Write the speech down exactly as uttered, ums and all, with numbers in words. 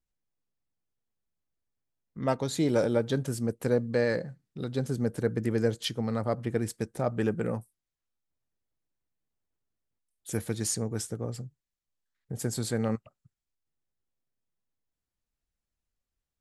Ma così la, la gente smetterebbe, la gente smetterebbe di vederci come una fabbrica rispettabile, però, se facessimo questa cosa. Nel senso, se non...